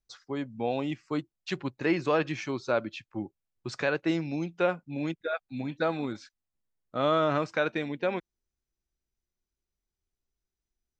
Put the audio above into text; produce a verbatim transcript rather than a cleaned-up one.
foi bom e foi, tipo, três horas de show, sabe? Tipo, os caras têm muita, muita, muita música. Aham, os caras têm muita música.